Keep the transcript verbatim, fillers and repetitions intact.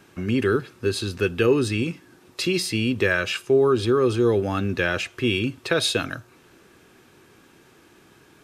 meter. This is the Dozy T C four zero zero one P test center.